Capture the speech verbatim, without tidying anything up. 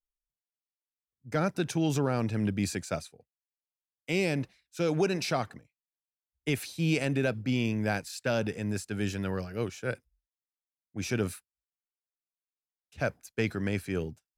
got the tools around him to be successful. And so it wouldn't shock me if he ended up being that stud in this division that we're like, oh shit, we should have kept Baker Mayfield